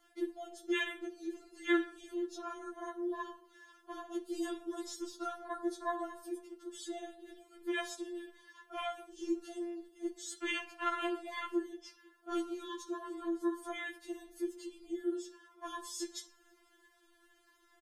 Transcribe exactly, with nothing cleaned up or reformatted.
You can expect on average a yield going over five, ten, fifteen years of six